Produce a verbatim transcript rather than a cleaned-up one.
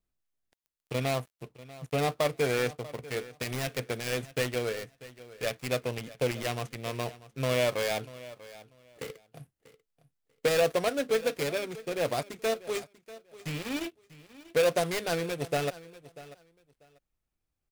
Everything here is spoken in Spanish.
Suena, suena parte de esto, porque tenía que tener el sello de, de Akira Toriyama, si no, no, no era real. Pero tomando en cuenta que era una historia básica, pues sí, pero también a mí me gustaban las...